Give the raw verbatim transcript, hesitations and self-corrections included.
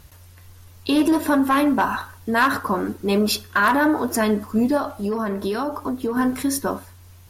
Edle von Weinbach Nachkommen, nämlich Adam und seine Brüder Johann Georg und Johann Christoph.